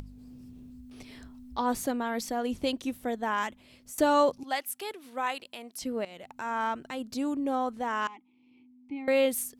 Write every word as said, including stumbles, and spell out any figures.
Awesome, Araceli. Thank you for that. So let's get right into it. Um, I do know that there is